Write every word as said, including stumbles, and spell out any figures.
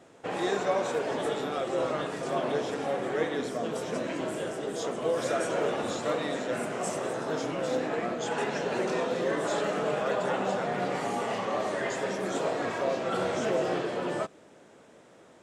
He is also the president of a foundation called the Radius Foundation, which supports actual studies and traditions on spiritual use, items, and uh, especially